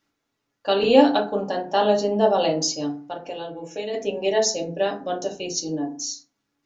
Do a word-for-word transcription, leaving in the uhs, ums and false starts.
Calia acontentar la gent de València, perquè l'Albufera tinguera sempre bons aficionats.